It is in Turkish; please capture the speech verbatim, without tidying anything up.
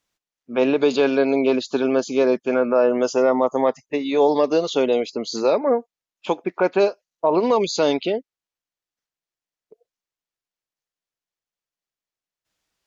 Belli becerilerinin geliştirilmesi gerektiğine dair mesela matematikte iyi olmadığını söylemiştim size ama çok dikkate alınmamış sanki.